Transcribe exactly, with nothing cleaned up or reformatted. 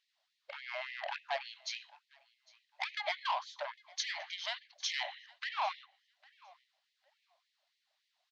Ehm, a Parigi. È Camera Nostra, c'è, c'è, c'è, però